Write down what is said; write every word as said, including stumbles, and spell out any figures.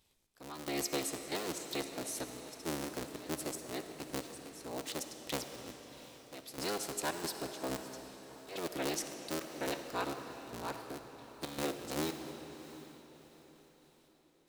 Команда ЕСВ состоялась в средствах совместной конференции Совета этнических сообществ в Брисбене и обсудила социальную сплоченность, первый королевский тур короля Карла, монарха и ее объединение.